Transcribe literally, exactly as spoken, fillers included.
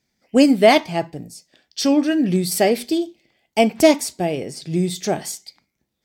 When that happens, children lose safety and taxpayers lose trust.